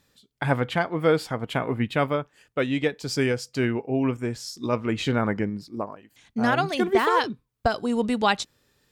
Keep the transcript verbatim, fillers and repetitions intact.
have a chat with us, have a chat with each other, but you get to see us do all of this lovely shenanigans live. Not um, only that, but we will be watching